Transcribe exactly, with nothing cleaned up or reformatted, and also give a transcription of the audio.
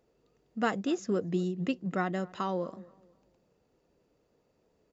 But this would be Big Brother power.